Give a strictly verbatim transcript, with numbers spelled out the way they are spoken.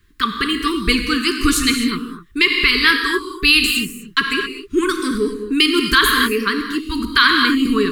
Company ਤੋਂ ਬਿਲਕੁਲ ਵੀ ਖੁਸ਼ ਨਹੀਂ ਹਾਂ। ਮੈਂ ਪਹਿਲਾਂ ਤੋਂ ਪੇਡ ਸੀ ਅਤੇ ਹੁਣ ਉਹ ਮੈਨੂੰ ਦੱਸ ਰਹੇ ਹਨ ਕਿ ਭੁਗਤਾਨ ਨਹੀਂ ਹੋਇਆ।